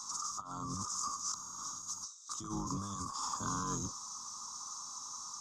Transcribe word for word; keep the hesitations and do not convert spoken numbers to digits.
um, skilled men. Uh,